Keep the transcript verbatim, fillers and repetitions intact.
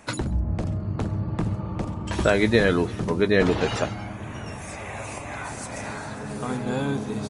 Aquí tiene luz. ¿Por qué tiene luz esta? I know this.